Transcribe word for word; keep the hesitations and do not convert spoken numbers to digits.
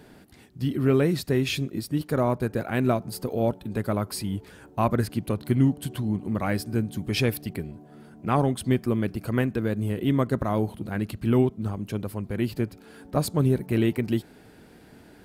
Die Relay Station ist nicht gerade der einladendste Ort in der Galaxie, aber es gibt dort genug zu tun, um Reisenden zu beschäftigen. Nahrungsmittel und Medikamente werden hier immer gebraucht und einige Piloten haben schon davon berichtet, dass man hier gelegentlich